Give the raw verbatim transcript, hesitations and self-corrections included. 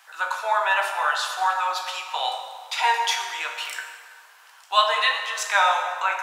the core metaphors for those people tend to reappear. Well, they didn't just go, like,